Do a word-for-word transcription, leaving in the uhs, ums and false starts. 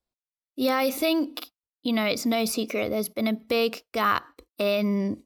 Yeah, I think, you know, it's no secret there's been a big gap in